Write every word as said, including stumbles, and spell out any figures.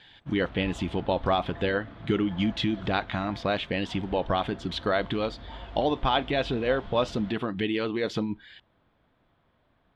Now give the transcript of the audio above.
We are Fantasy Football Prophet there. Go to youtube.com slash Fantasy Football Prophet. Subscribe to us. All the podcasts are there, plus some different videos. We have some